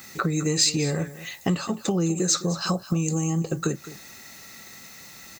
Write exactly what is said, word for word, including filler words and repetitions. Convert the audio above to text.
degree this year, and hopefully this will help me land a good